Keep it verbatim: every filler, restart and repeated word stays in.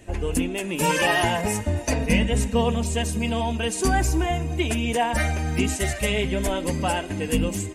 Ni me miras, que desconoces mi nombre, eso es mentira. Dices que yo no hago parte de los